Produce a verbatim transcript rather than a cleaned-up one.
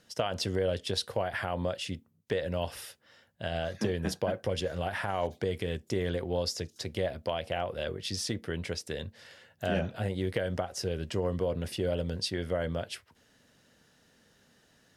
starting to realize just quite how much you'd bitten off uh, doing this bike project, and like how big a deal it was to to get a bike out there, which is super interesting. Um, yeah. I think you were going back to the drawing board and a few elements. You were very much